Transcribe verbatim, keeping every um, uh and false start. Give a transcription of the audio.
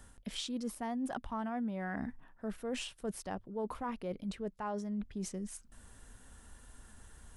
If she descends upon our mirror, her first footstep will crack it into a thousand pieces.